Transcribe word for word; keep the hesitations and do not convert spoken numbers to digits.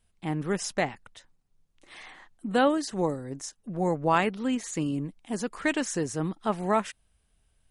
and respect. Those words were widely seen as a criticism of Russia.